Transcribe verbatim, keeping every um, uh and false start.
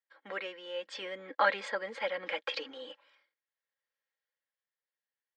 모래 위에 지은 어리석은 사람 같으리니